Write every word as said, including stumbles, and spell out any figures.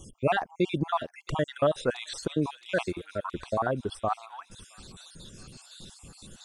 That need not contain us a single day, I replied defiantly.